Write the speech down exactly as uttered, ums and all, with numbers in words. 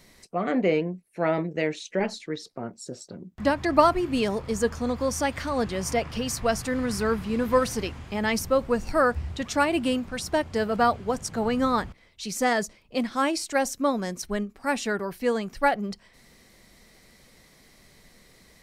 responding from their stress response system. Doctor Bobby Beal is a clinical psychologist at Case Western Reserve University, and I spoke with her to try to gain perspective about what's going on. She says in high stress moments when pressured or feeling threatened,